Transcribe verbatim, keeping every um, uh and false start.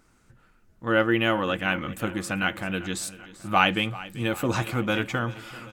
wherever, you know, where like I'm, I'm focused on not kind of just vibing, you know, for lack of a better term.